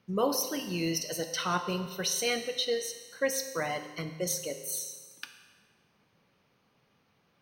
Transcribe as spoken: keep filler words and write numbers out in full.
mostly used as a topping for sandwiches, crisp bread, and biscuits.